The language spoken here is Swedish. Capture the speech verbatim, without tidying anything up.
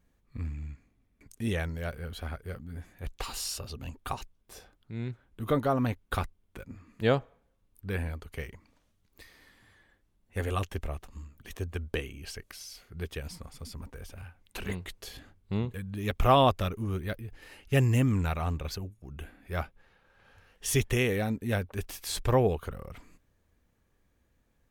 Mm. Igen, jag, jag, så här, jag, jag tassar som en katt. Mm. Du kan kalla mig katten. Ja. Det är helt okej. Okay. Jag vill alltid prata om lite the basics. Det känns någonstans som att det är så här tryggt. Mm. Mm. Jag, jag pratar ur, jag, jag nämner andras ord. Jag citerar, jag, jag är ett språkrör.